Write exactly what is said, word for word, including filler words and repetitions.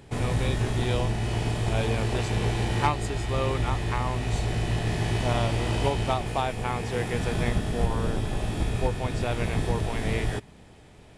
no major deal. Uh, you know, just ounces low, not pounds. Uh, we're both about five pound circuits, I think, for four point seven and four point eight.